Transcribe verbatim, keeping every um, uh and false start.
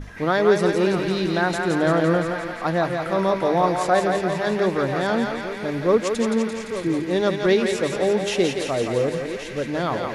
When I was an A V Master Mariner, I'd have come up alongside of him hand over hand and broached him to in a brace of old shakes I would, but now